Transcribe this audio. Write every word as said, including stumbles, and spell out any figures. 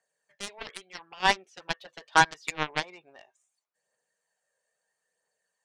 They were in your mind so much of the time as you were writing this.